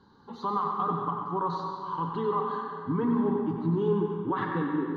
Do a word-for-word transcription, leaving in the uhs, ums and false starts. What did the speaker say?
صنع اربع فرص خطيره، منهم اثنين واحده